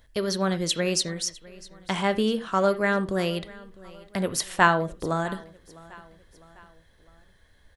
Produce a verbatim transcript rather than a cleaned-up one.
It was one of his razors, a heavy, hollow-ground blade, and it was foul with blood.